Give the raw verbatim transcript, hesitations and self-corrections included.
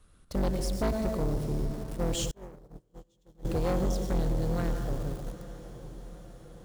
to make a spectacle of you for a stroll with which to regale his friend and laugh over.